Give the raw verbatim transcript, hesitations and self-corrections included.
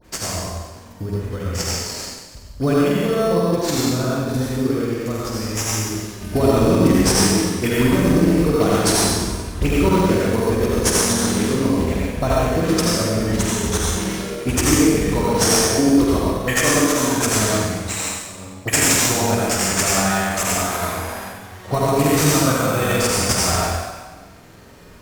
with praise. Whenever our human is translated, cuando pienso el gobierno médico país encomienda el poder de la economía para que pueda sacar el mundo y tiene que comenzar junto con el cuando tienes una verdadera